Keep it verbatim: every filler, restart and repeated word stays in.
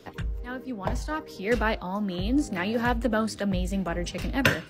Now, if you want to stop here, by all means, now you have the most amazing butter chicken ever.